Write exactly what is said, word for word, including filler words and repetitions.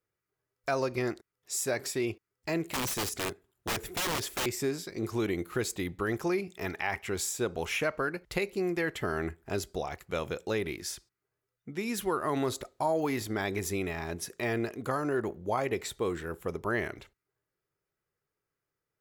Elegant, sexy, and consistent, with famous faces including Christie Brinkley and actress Sybil Shepherd taking their turn as Black Velvet Ladies. These were almost always magazine ads and garnered wide exposure for the brand.